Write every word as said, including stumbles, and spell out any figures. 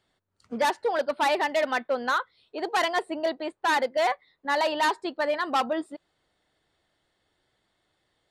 Just உங்களுக்கு five hundred மட்டும் தான். இது பாருங்க சிங்கிள் பீஸ் தான் இருக்கு. நல்ல இலாஸ்டிக் பாத்தீங்கன்னா பபிள்ஸ்